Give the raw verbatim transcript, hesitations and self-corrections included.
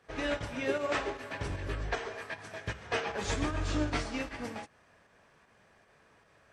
Give you as much as you can.